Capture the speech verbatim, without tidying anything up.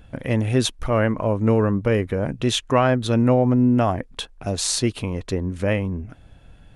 in his poem of Norumbega, describes a Norman knight as seeking it in vain.